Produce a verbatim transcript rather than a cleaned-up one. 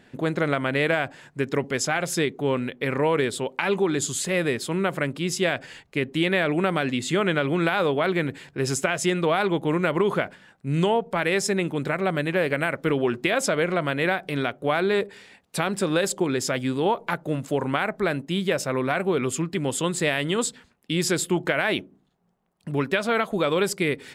encuentran la manera de tropezarse con errores o algo les sucede, son una franquicia que tiene alguna maldición en algún lado o alguien les está haciendo algo con una bruja, no parecen encontrar la manera de ganar, pero volteas a ver la manera en la cual eh, Tom Telesco les ayudó a conformar plantillas a lo largo de los últimos once años y dices tú, caray, volteas a ver a jugadores que